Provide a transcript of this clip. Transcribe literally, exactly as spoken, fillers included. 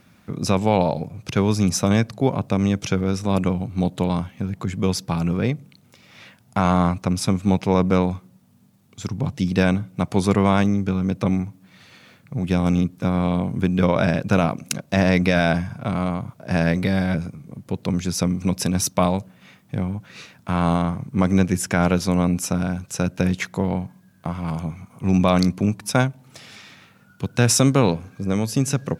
zavolal převozní sanitku a ta mě převezla do Motola, jelikož byl spádový. A tam jsem v Motole byl zhruba týden na pozorování, byly mi tam udělaný uh, video, e, teda E E G, uh, E E G, potom, že jsem v noci nespal, jo, a magnetická rezonance, C T čko a lumbální punkce. Poté jsem byl z nemocnice pro,